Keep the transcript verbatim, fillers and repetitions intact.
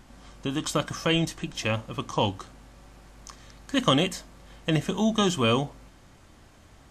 that looks like a framed picture of a cog. Click on it, and if it all goes well,